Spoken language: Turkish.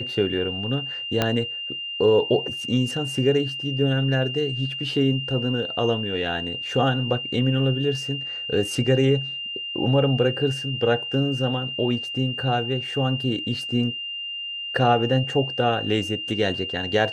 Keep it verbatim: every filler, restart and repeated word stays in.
söylüyorum bunu. Yani o, o insan sigara içtiği dönemlerde hiçbir şeyin tadını alamıyor yani. Şu an bak emin olabilirsin, e, sigarayı umarım bırakırsın. Bıraktığın zaman o içtiğin kahve şu anki içtiğin kahveden çok daha lezzetli gelecek yani.